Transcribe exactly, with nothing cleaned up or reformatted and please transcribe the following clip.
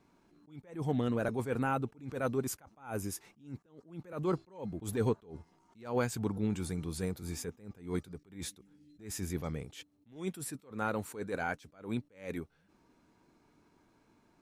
O Império Romano era governado por imperadores capazes, e então o imperador Probo os derrotou, e ao S. Burgúndios em duzentos e setenta e oito depois de Cristo, decisivamente. Muitos se tornaram foederati para o Império,